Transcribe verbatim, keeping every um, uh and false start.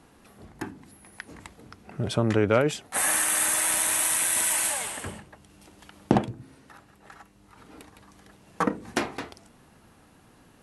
Let's undo those.